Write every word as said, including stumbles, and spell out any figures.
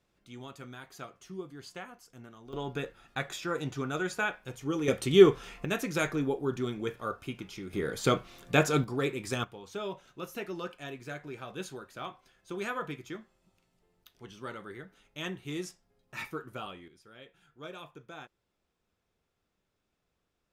Do you want to max out two of your stats and then a little bit extra into another stat? That's really up to you. And that's exactly what we're doing with our Pikachu here. So that's a great example. So let's take a look at exactly how this works out. So we have our Pikachu, which is right over here, and his effort values, right? Right off the bat.